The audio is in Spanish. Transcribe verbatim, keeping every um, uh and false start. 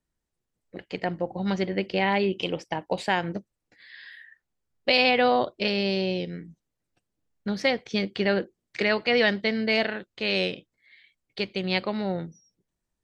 porque tampoco vamos a decir de que hay y que lo está acosando, pero eh, no sé, ti- creo, creo que dio a entender que, que tenía como